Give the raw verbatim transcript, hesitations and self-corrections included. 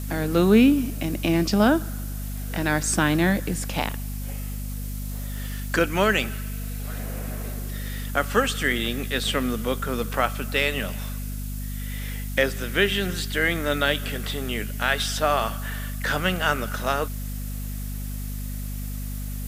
are Louie and Angela, and our signer is Kat. Good morning. Our first reading is from the book of the prophet Daniel. As the visions during the night continued, I saw coming on the cloud